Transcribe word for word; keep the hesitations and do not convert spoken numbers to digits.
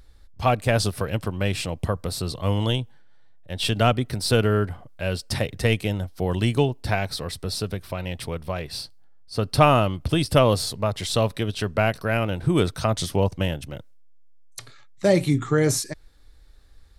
podcast is for informational purposes only and should not be considered as ta- taken for legal, tax, or specific financial advice. So, Tom, please tell us about yourself, give us your background, and who is Conscious Wealth Management? Thank you, Chris.